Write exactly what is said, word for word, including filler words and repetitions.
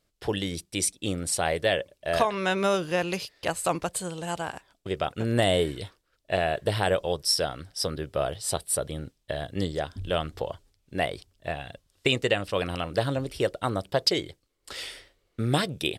politisk insider. Kommer Murre lyckas som partiledare? Och vi bara, nej. Eh, det här är oddsen som du bör satsa din eh, nya lön på. Nej, eh, det är inte den frågan det handlar om. Det handlar om ett helt annat parti. Maggi